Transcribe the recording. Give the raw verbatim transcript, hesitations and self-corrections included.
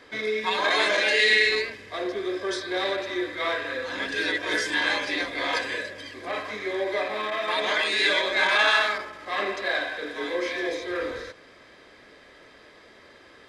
Unto the personality of Godhead. Unto the personality of Godhead. Bhakti Yogaha. Bhakti Yogaha. Contact and devotional service.